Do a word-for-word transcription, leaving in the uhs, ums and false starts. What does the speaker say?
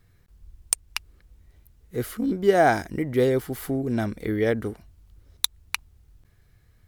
Efunu bi a ne dua yɛ fufuw nam ewia do.